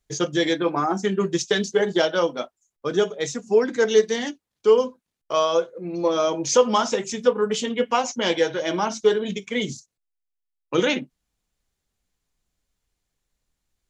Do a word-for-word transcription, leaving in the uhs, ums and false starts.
सब जगह, तो मास इंटू डिस्टेंस स्क्वायर ज्यादा होगा। और जब ऐसे फोल्ड कर लेते हैं तो आ, म, सब मास एक्सिस ऑफ रोटेशन के पास में आ गया, तो M R square will decrease. Alright,